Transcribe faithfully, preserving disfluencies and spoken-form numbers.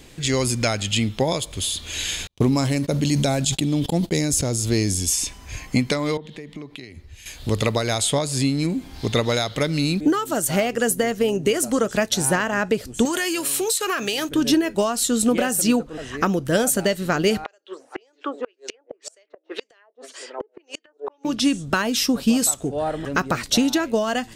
grandiosidade de impostos por uma rentabilidade que não compensa às vezes. Então eu optei pelo quê? Vou trabalhar sozinho, vou trabalhar para mim. Novas regras devem desburocratizar a abertura e o funcionamento de negócios no Brasil. A mudança deve valer para duzentas e oitenta e sete atividades definidas como de baixo risco. A partir de agora,